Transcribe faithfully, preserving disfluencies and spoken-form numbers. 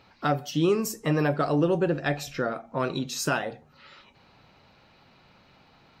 of jeans, and then I've got a little bit of extra on each side.